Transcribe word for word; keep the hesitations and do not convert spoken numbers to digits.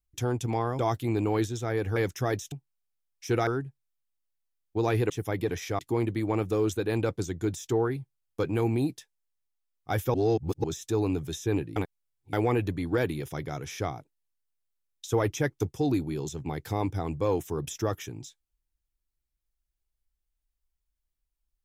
Turn tomorrow, stalking the noises I had heard. I have tried. Should I heard? Will I hit a if I get a shot? Going to be one of those that end up as a good story, but no meat? I felt Wolf was still in the vicinity. I wanted to be ready if I got a shot. So I checked the pulley wheels of my compound bow for obstructions.